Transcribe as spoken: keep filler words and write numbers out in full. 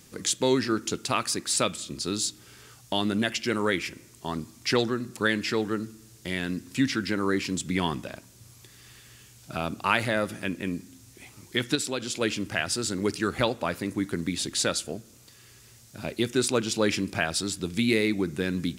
exposure to toxic substances on the next generation, on children, grandchildren, and future generations beyond that. Um, I have, and, and if this legislation passes, and with your help I think we can be successful, uh, if this legislation passes, the V A would then begin